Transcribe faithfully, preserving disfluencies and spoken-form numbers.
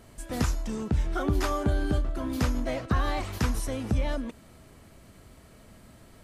I'm gonna look them in their eye and say, yeah, me.